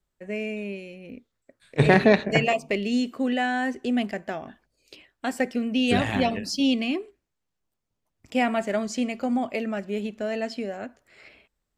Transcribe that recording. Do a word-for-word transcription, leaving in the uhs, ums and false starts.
de, eh, de las películas y me encantaba. Hasta que un día fui a un Claro. cine, que además era un cine como el más viejito de la ciudad,